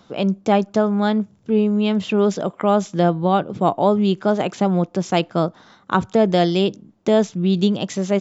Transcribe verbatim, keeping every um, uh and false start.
entitlement premiums rose across the board for all vehicles except motorcycle after the latest bidding exercise